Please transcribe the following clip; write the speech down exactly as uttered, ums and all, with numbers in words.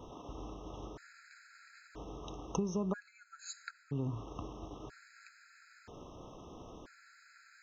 Ты заболела, что ли?